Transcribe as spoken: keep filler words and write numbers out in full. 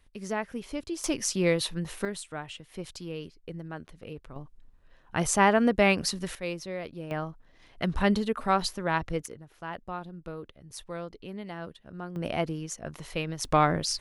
Exactly fifty-six years from the first rush of fifty-eight in the month of April, I sat on the banks of the Fraser at Yale and punted across the rapids in a flat-bottomed boat and swirled in and out among the eddies of the famous bars.